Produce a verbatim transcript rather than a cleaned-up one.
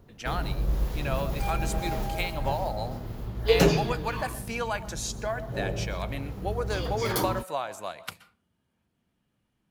Johnny, you know, the undisputable king of all. And what, what did that feel like to start that show? I mean, what were the what were the butterflies like?